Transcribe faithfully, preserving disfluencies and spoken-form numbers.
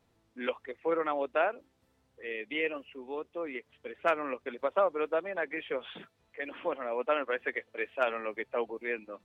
los que fueron a votar eh, dieron su voto y expresaron lo que les pasaba, pero también aquellos que no fueron a votar me parece que expresaron lo que está ocurriendo.